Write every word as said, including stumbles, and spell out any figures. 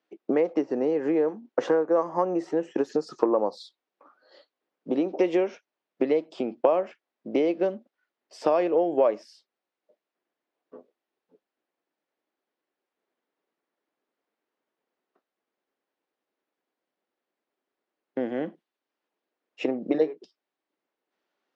Mate yeteneği Riem aşağıdakilerden hangisinin süresini sıfırlamaz? Blink Dagger, Black King Bar, Dagon, Seal of Vice. Hı hı. Şimdi Black